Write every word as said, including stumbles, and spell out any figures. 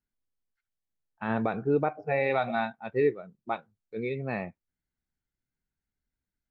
À bạn cứ bắt xe bằng à, à thế thì bạn bạn tôi nghĩ thế này.